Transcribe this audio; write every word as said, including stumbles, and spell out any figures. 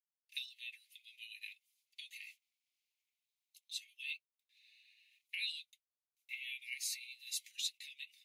Elevator, I'm on my way now. Okay. So I wait. I look, and I see this person coming.